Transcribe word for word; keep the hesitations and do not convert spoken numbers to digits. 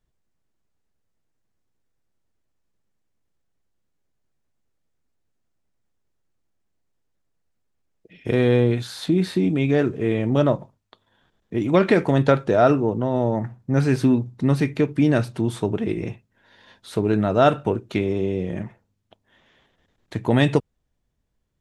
Eh, sí, sí, Miguel. Eh, bueno, eh, igual quiero comentarte algo, no, no sé, su- no sé qué opinas tú sobre, sobre nadar, porque te comento.